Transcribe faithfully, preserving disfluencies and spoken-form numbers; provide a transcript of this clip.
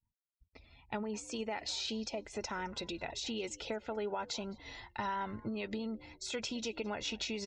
And we see that she takes the time to do that. She is carefully watching, um, you know, being strategic in what she chooses